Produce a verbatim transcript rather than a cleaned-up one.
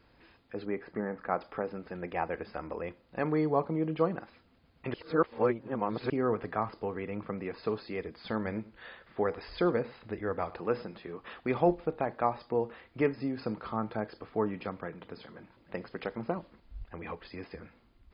as we experience God's presence in the gathered assembly, and we welcome you to join us. And Sir Floyd Imams here with a gospel reading from the associated sermon for the service that you're about to listen to. We hope that that gospel gives you some context before you jump right into the sermon. Thanks for checking us out, and we hope to see you soon.